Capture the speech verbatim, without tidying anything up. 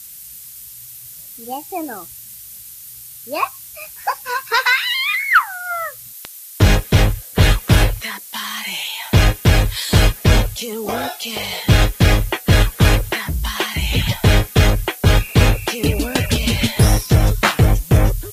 Yes or no? Yes? That body, work it, work it. That body, work it, work it.